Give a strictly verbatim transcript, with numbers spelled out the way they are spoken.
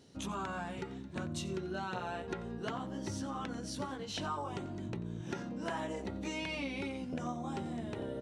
Try not to lie. Love is honest when it's showing. Let it be knowing.